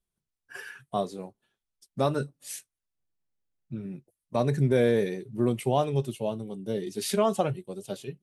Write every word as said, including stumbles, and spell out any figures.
맞아. 나는, 음, 나는 근데, 물론 좋아하는 것도 좋아하는 건데, 이제 싫어하는 사람이 있거든, 사실.